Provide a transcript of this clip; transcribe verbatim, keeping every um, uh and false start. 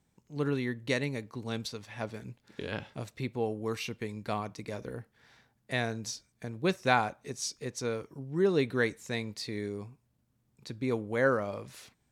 literally you're getting a glimpse of heaven, yeah, of people worshiping God together. And, and with that, it's, it's a really great thing to, to be aware of